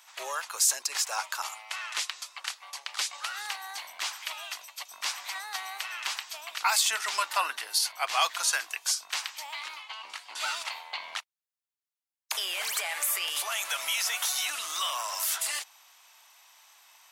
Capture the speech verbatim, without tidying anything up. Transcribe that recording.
or Cosentix dot com. Ask your rheumatologist about Cosentix. Ian Dempsey. Playing the music you love.